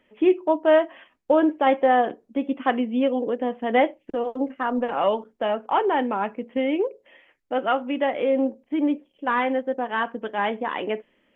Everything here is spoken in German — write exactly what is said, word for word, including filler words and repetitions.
Zielgruppe. Und seit der Digitalisierung und der Vernetzung haben wir auch das Online-Marketing, was auch wieder in ziemlich kleine, separate Bereiche eingeteilt